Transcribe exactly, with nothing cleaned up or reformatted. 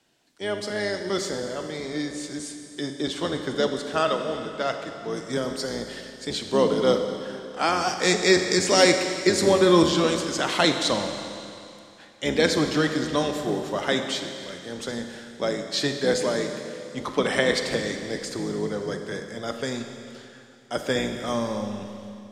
You know what I'm saying? Listen, I mean, it's it's it's funny because that was kind of on the docket, but you know what I'm saying? Since you brought it up, uh, it, it, it's like it's one of those joints. It's a hype song, and that's what Drake is known for, for hype shit. Like, you know what I'm saying? Like shit that's like you could put a hashtag next to it or whatever like that. And I think, I think. um